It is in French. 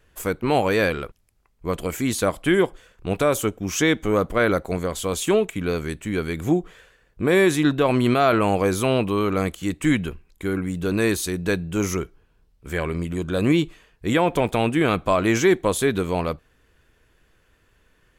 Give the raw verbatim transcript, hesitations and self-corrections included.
parfaitement réel. Votre fils Arthur monta se coucher peu après la conversation qu'il avait eue avec vous, mais il dormit mal en raison de l'inquiétude que lui donnaient ses dettes de jeu. Vers le milieu de la nuit, ayant entendu un pas léger passer devant la